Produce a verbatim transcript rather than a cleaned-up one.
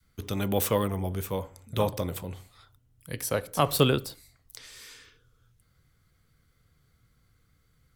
Utan det är bara frågan om var vi får datan ifrån. Exakt. Absolut.